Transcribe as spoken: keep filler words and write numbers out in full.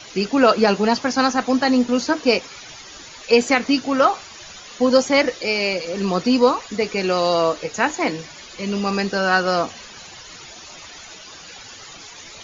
artículo. Y algunas personas apuntan incluso que ese artículo pudo ser eh, el motivo de que lo echasen en un momento dado